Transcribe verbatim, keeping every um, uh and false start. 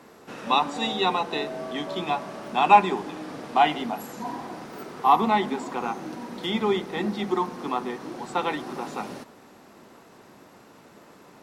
松井山で雪がなな両で参ります。危ないですから黄色い点字ブロックまでお下がりください。